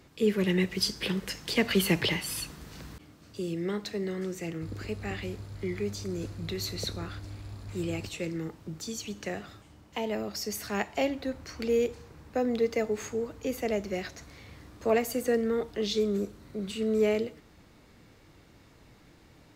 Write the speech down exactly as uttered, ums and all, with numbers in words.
Et voilà ma petite plante qui a pris sa place. Et maintenant nous allons préparer le dîner de ce soir. Il est actuellement dix-huit heures. Alors ce sera aile de poulet, pommes de terre au four et salade verte. Pour l'assaisonnement, j'ai mis du miel,